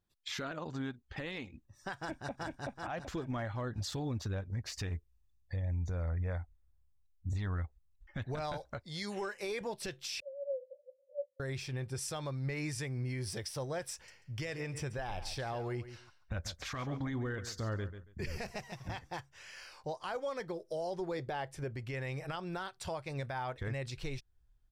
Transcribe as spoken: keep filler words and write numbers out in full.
Childhood pain. I put my heart and soul into that mixtape, and uh, yeah, zero. Well, you were able to ch- into some amazing music, so let's get, get into, into that, that, shall we? we? That's, That's probably where it started. Well, I want to go all the way back to the beginning, and I'm not talking about okay. an education